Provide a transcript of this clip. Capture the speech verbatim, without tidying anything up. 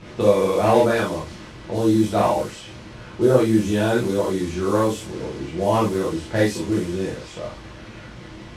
So Alabama only use dollars. We don't use yen, we don't use euros, we don't use won, we don't use pesos, we don't use any of that stuff.